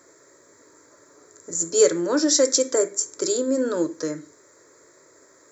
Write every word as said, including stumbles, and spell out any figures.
сбер можешь отчитать три минуты